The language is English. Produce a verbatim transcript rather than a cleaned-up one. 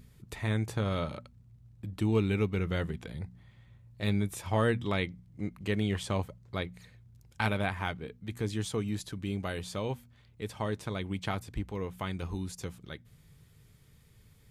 tend to do a little bit of everything. And it's hard, like, getting yourself, like, out of that habit because you're so used to being by yourself. It's hard to, like, reach out to people to find the who's to, like,